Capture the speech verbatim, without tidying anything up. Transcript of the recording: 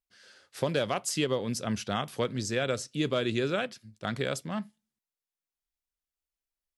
von der Watz hier bei uns am Start. Freut mich sehr, dass ihr beide hier seid. Danke erstmal.